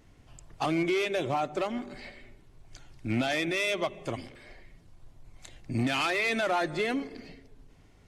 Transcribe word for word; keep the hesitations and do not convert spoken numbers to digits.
अंगेन घात्रम नयने वक्त्रम न्यायेन राज्यम